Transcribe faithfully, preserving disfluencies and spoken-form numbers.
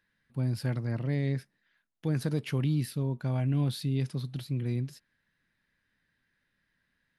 Pueden ser de res, pueden ser de chorizo, cabanossi, estos otros ingredientes.